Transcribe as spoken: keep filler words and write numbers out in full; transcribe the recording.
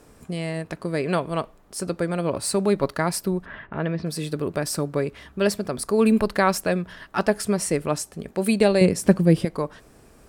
takovej, no ono se to pojmenovalo souboj podcastů a nemyslím si, že to byl úplně souboj. Byli jsme tam s Koulím podcastem a tak jsme si vlastně povídali z takových jako